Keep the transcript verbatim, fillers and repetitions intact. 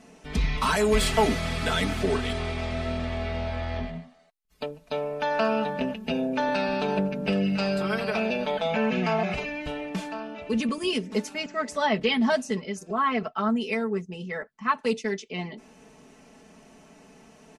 Iowa's Hope nine forty. Would you believe it's FaithWorks Live? Dan Hudson is live on the air with me here at Pathway Church in